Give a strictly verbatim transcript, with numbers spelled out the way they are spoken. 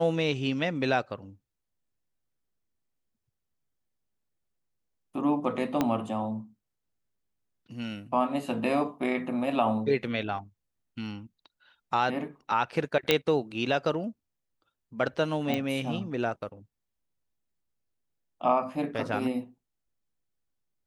में ही मैं मिला करूं। शुरू कटे तो मर जाऊं, हम्म पानी सदैव पेट में लाऊं, पेट में लाऊं। हम्म आ फिर। आखिर कटे तो गीला करूं, बर्तनों में में अच्छा, ही मिला करूं। आखिर कटे, पहचानो।